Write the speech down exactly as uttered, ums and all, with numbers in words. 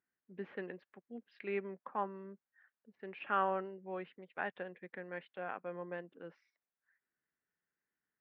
'n bisschen ins Berufsleben kommen, bisschen schauen, wo ich mich weiterentwickeln möchte, aber im Moment ist